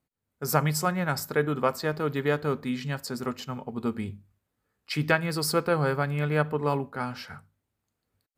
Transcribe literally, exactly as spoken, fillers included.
Zamyslenie na stredu dvadsiateho deviateho týždňa v cezročnom období. Čítanie zo svätého Evanjelia podľa Lukáša.